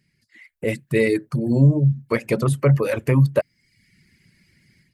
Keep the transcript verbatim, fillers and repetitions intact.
Este, tú, pues, ¿qué otro superpoder te gusta?